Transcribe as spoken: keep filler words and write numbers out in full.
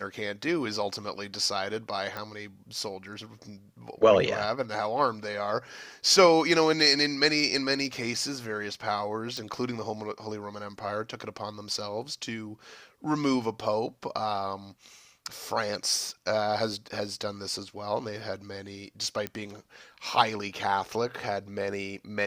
or can't do is ultimately decided by how many soldiers well, you yeah. have and how armed they are. So, you know, in, in, in many in many cases, various powers, including the Holy Roman Empire, took it upon themselves to remove a pope. Um, France uh, has has done this as well. And they've had many, despite being highly Catholic, had many many